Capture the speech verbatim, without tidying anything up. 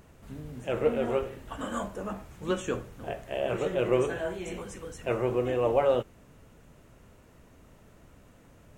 Elle, elle, elle, non, non, non, ça va, je vous assure. Elle, elle, elle, elle, c'est bon, c'est bon, c'est bon. Elle revenait la voir.